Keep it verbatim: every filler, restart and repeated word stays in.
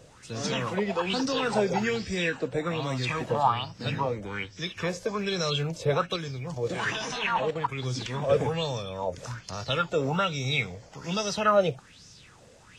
네. 분위기 너무 한동안 저희 미니홈피의 또 배경음악이었기도 하죠. 멤버들. 게스트분들이 나오시면 제가 떨리는 건 뭐죠? 얼굴이 붉어지고. 아, 고마워요. 아, 다른 또 음악이, 음악을 사랑하니까.